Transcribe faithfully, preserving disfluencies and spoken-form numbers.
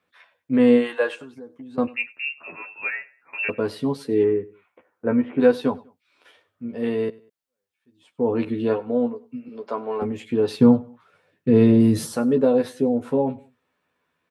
Mais la chose la plus imp ma passion, c'est la musculation. Mais je fais du sport régulièrement, not notamment la musculation et ça m'aide à rester en forme